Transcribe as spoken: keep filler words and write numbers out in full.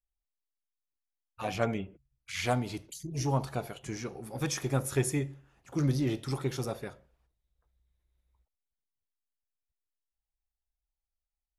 Ah, jamais. Jamais. J'ai toujours un truc à faire, je te jure. En fait, je suis quelqu'un de stressé. Du coup, je me dis, j'ai toujours quelque chose à faire.